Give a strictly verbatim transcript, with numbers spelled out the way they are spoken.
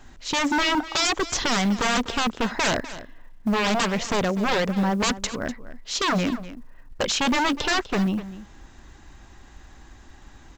She has known all the time that I cared for her, though I never said a word of my love to her. She knew, but she didn't care for me.